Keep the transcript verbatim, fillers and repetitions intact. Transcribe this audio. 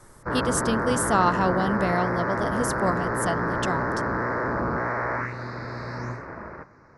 He distinctly saw how one barrel leveled at his forehead suddenly dropped.